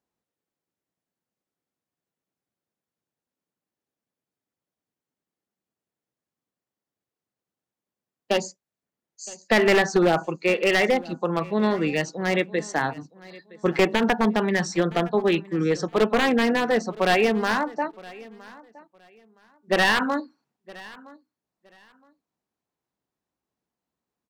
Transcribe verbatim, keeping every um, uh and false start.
Es que el de la ciudad, porque el aire aquí, por más que uno diga, es un aire pesado, porque hay tanta contaminación, tanto vehículo y eso, pero por ahí no hay nada de eso, por ahí es mata, grama,